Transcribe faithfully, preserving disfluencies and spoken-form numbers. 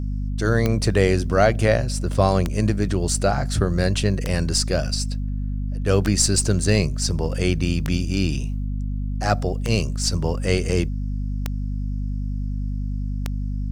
During today's broadcast, the following individual stocks were mentioned and discussed. Adobe Systems Incorporated, symbol A D B E. Apple Incorporated, symbol A A.